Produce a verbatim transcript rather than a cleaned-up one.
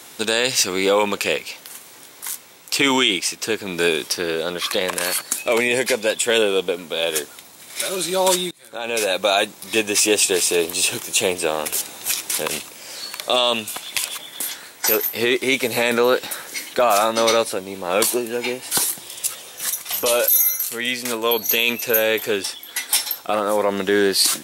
today, so we owe him a cake. Two weeks it took him to, to understand that. Oh, we need to hook up that trailer a little bit better. That was all you can. I know that, but I did this yesterday, so just hook the chains on. And, um, so he, he can handle it. God, I don't know what else I need. My Oakleys, I guess. But we're using the little ding today because I don't know what I'm going to do this